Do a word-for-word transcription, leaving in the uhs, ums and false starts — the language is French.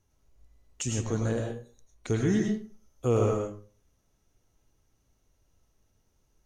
Tu ne connais que lui ? Euh…